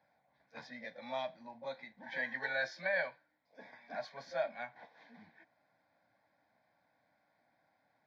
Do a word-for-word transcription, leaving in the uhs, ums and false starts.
That's so you get the mop, the little bucket. You trying to get rid of that smell. That's what's up, man.